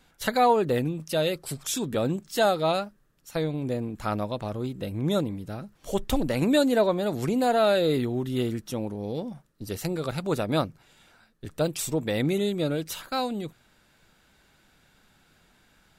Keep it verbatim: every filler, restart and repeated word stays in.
차가울 냉자에 국수 면자가 사용된 단어가 바로 이 냉면입니다. 보통 냉면이라고 하면 우리나라의 요리의 일종으로 이제 생각을 해보자면 일단 주로 메밀면을 차가운 육